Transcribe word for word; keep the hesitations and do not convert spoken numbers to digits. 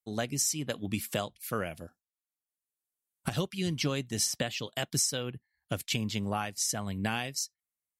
legacy that will be felt forever. I hope you enjoyed this special episode of Changing Lives Selling Knives.